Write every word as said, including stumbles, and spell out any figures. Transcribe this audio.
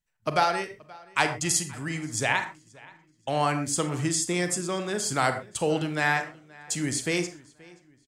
about it. I disagree with Zach on some of his stances on this, and I've told him that to his face.